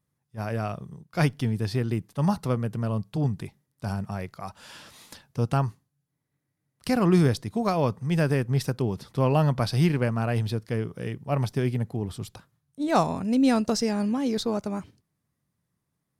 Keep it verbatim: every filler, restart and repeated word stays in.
ja, ja kaikki, mitä siihen liittyy. On mahtavaa, että meillä on tunti tähän aikaan. Tota, kerro lyhyesti, kuka oot, mitä teet, mistä tuut? Tuolla on langan päässä hirveä määrä ihmisiä, jotka ei, ei varmasti ole ikinä kuullut susta. Joo, nimi on tosiaan Maiju Suotama.